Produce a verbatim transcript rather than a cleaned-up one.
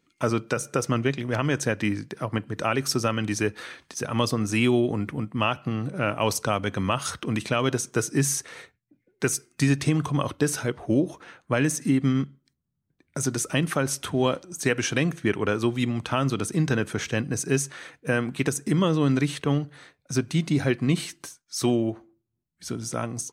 Also dass dass man wirklich, wir haben jetzt ja die auch mit mit Alex zusammen diese diese Amazon S E O und und Markenausgabe äh, gemacht und ich glaube, dass das ist, dass diese Themen kommen auch deshalb hoch, weil es eben also das Einfallstor sehr beschränkt wird oder so wie momentan so das Internetverständnis ist, ähm, geht das immer so in Richtung, also die, die halt nicht so, wie soll ich sagen,